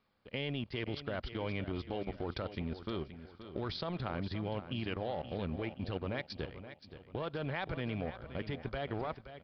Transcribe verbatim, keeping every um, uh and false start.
any table scraps going into his bowl before touching his food. Or sometimes he won't eat at all and wait until the next day. Well, it doesn't happen anymore. I take the bag of rough